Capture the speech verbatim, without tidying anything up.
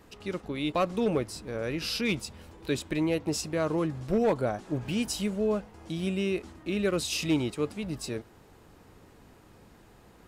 Кирку и подумать, решить, то есть принять на себя роль бога, убить его или, или расчленить. Вот видите?